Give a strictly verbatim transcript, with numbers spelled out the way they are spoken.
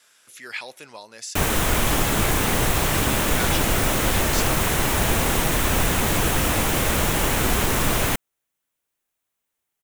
for your health and wellness.